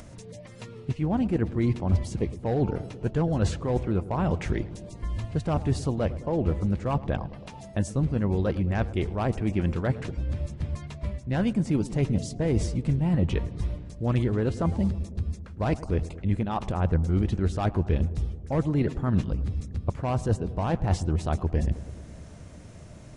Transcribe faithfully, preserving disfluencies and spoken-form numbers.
If you want to get a brief on a specific folder but don't want to scroll through the file tree, just opt to Select Folder from the drop-down, and SlimCleaner will let you navigate right to a given directory. Now that you can see what's taking up space, you can manage it. Want to get rid of something? Right-click and you can opt to either move it to the recycle bin or delete it permanently, a process that bypasses the recycle bin.